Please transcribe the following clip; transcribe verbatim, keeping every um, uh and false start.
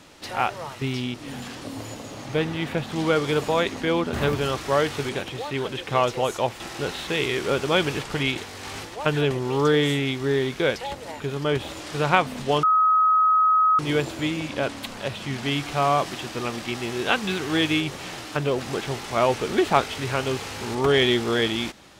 at the venue festival where we're going to buy it, build. Okay, we're going off-road so we can actually see what this car is like off. Let's see. At the moment it's pretty handling really, really good. Because most, because I have one U S V, uh, S U V car, which is the Lamborghini, and that doesn't really handle much of well, but this actually handles really, really